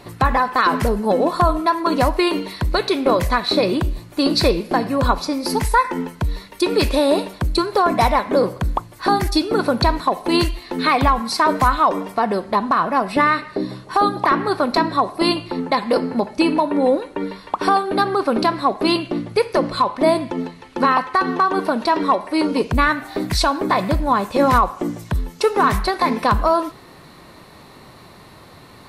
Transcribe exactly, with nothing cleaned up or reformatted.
và đào tạo đội ngũ hơn năm mươi giáo viên với trình độ thạc sĩ, tiến sĩ và du học sinh xuất sắc. Chính vì thế, chúng tôi đã đạt được hơn chín mươi phần trăm học viên hài lòng sau khóa học và được đảm bảo đầu ra. Hơn tám mươi phần trăm học viên đạt được mục tiêu mong muốn. Hơn năm mươi phần trăm học viên tiếp tục học lên và tăng ba mươi phần trăm học viên Việt Nam sống tại nước ngoài theo học. Trung đoàn chân thành cảm ơn